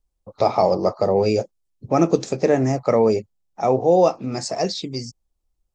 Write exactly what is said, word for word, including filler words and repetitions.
مصلحة ولا كروية؟ وانا كنت فاكرها ان هي كروية، او هو ما سألش